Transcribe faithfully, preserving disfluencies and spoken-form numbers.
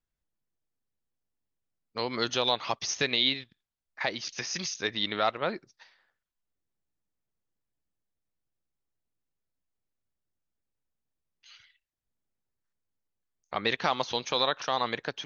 Oğlum Öcalan hapiste neyi ha istesin istediğini vermez. Amerika ama sonuç olarak şu an Amerika